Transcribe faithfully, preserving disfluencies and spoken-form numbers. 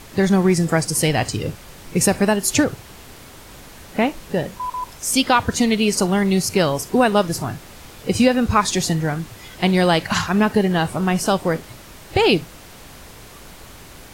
There's no reason for us to say that to you, except for that it's true. Okay? Good. Seek opportunities to learn new skills. Ooh, I love this one. If you have imposter syndrome and you're like, oh, I'm not good enough, I'm my self-worth. Babe,